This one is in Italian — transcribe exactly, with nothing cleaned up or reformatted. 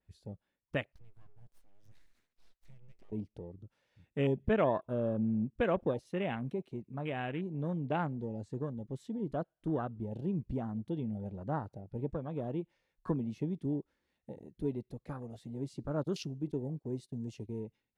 questo tecnico il tordo. Eh, però, ehm, però può essere anche che magari non dando la seconda possibilità tu abbia il rimpianto di non averla data, perché poi magari, come dicevi tu, eh, tu hai detto cavolo, se gli avessi parlato subito con questo invece che